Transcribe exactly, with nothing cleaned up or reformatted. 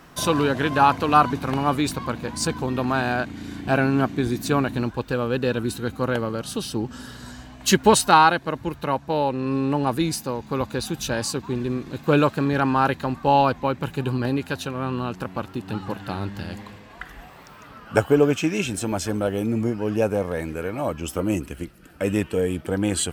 Lui ha gridato, l'arbitro non ha visto perché secondo me era in una posizione che non poteva vedere visto che correva verso su. Ci può stare, però purtroppo non ha visto quello che è successo, quindi è quello che mi rammarica un po', e poi perché domenica c'era un'altra partita importante, ecco. Da quello che ci dici, insomma, sembra che non vi vogliate arrendere, no? Giustamente, hai detto, hai premesso